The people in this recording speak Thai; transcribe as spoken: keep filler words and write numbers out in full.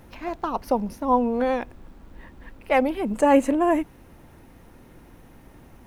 แค่ตอบส่งๆอะแกไม่เห็นใจฉันเลย